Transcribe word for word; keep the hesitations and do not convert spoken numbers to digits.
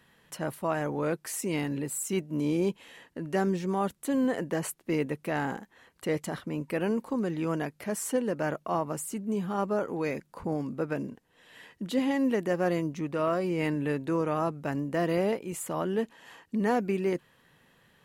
فایرورکس یان لسیدنی دمجمارتن دست بیدکه تی تخمین کرن که میلیون کس لبر آوا سیدنی هابر و کوم ببن. جهن لدورن جدای یان لدورا بندره ای سال نبیلی